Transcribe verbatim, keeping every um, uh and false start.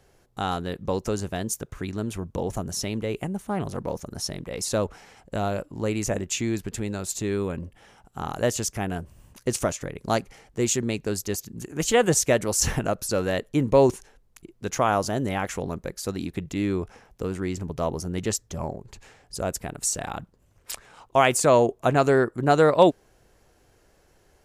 Uh, the, both those events, the prelims were both on the same day, and the finals are both on the same day. So uh, ladies had to choose between those two, and uh, that's just kind of, it's frustrating. Like, they should make those distance, they should have the schedule set up so that in both the trials and the actual Olympics, so that you could do those reasonable doubles, and they just don't. So that's kind of sad. All right, so another, another, oh,